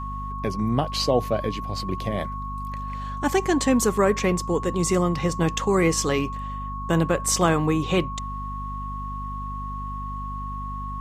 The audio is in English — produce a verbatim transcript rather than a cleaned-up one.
as much sulphur as you possibly can. I think in terms of road transport that New Zealand has notoriously been a bit slow, and we had